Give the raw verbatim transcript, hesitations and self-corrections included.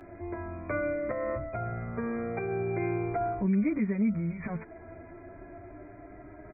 Au milieu des années mille huit cent